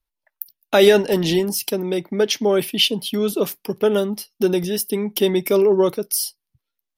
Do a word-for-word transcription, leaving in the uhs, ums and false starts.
Ion engines can make much more efficient use of propellant than existing chemical rockets.